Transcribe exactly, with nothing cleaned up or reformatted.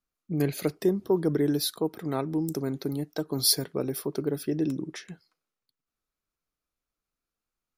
Nel frattempo Gabriele scopre un album dove Antonietta conserva le fotografie del duce.